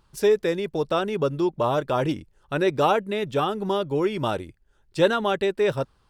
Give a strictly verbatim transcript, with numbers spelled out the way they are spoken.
સે તેની પોતાની બંદૂક બહાર કાઢી અને ગાર્ડને જાંઘમાં ગોળી મારી, જેના માટે તે હત